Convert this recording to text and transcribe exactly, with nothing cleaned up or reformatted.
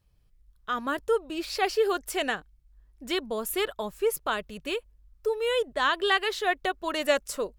আমার তো বিশ্বাসই হচ্ছে না যে বসের অফিস পার্টিতে তুমি ওই দাগ লাগা শার্টটা পরে যাচ্ছ।